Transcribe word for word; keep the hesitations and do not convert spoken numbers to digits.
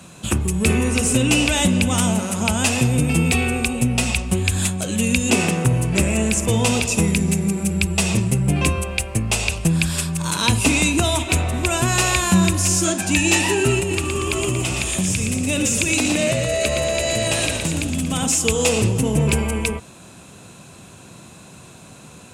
Roses and red wine, a little dance for two. I hear your rhapsody singing sweetly to my soul.